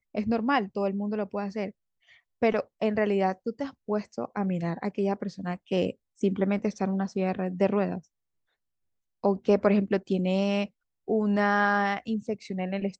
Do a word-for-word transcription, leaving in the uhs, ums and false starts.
Es normal, todo el mundo lo puede hacer, pero en realidad tú te has puesto a mirar a aquella persona que simplemente está en una silla de, re- de ruedas o que, por ejemplo, tiene una infección en el